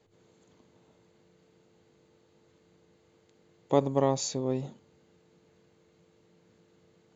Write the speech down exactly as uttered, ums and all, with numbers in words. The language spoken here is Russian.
подбрасывай